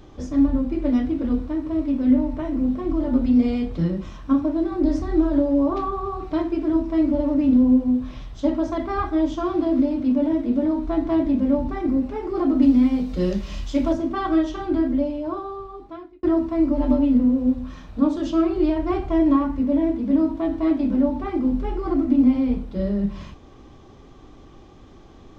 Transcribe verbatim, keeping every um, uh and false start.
Saint-Malo, pipelin, pipelot, pimpin, pipelot, pingo, pingo la bobinette. En revenant de Saint-Malo, oh, pin, pipelot, pingo la bobino. Je passais par un champ de blé, pipelin, pipelot, pimpin, pipelot, pingo, pingo la bobinette. J'ai passé par un champ de blé, oh, pin, pipelot, pingo la bobino. Dans ce champ il y avait un arbre, pipelin, pipelot, pimpin, pipelot, pingo, pingo la bobinette.